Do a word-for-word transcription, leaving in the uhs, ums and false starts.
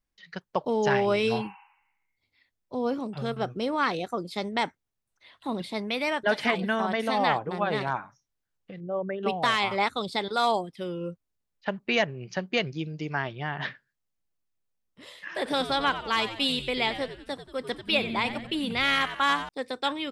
ฉันก็ตกโอ้ใจยเนาะโอ้ยของเธอแบบเออไม่ไหวอะของฉันแบบของฉันไม่ได้แบบแล้วเทรนจะขายเนอร์ไม่หล่อคอร์สขนาดนั้นน่ะด้วยอ่ะเทรนเนอร์ไม่หล่อวิตายอ่ะแล้วของฉันโลเธอฉันเปลี่ยนฉันเปลี่ยนยิมดีไหมอ่ะ แต่เธอสมัครรายปีไปแล้วเธอจะกว่าจะเปลี่ยนได้ก็ปีหน้าปะเธอจะต้องอยู่